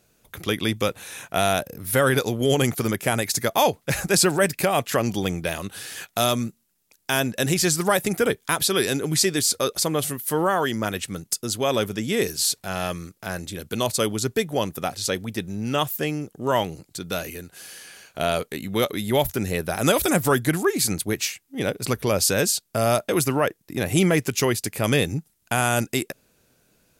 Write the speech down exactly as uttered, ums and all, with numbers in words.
completely, but uh, very little warning for the mechanics to go, oh, there's a red car trundling down. Um, and and he says the right thing to do. Absolutely. And we see this uh, sometimes from Ferrari management as well over the years. Um, and, you know, Binotto was a big one for that, to say we did nothing wrong today. And uh, you, you often hear that. And they often have very good reasons, which, you know, as Leclerc says, uh, it was the right, you know, he made the choice to come in. And it,